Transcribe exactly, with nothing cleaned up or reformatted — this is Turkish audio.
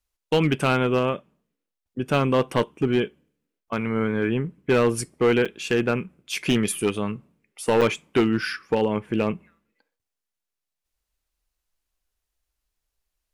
Son bir tane daha bir tane daha tatlı bir anime önereyim. Birazcık böyle şeyden çıkayım istiyorsan. Savaş, dövüş falan filan.